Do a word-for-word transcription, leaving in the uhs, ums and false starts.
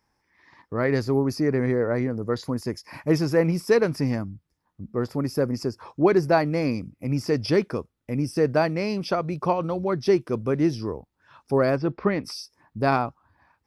Right? And so what we see it in here, right here in the verse twenty-six. And he says, and he said unto him, verse twenty-seven, he says, what is thy name? And he said, Jacob. And he said, thy name shall be called no more Jacob, but Israel. For as a prince thou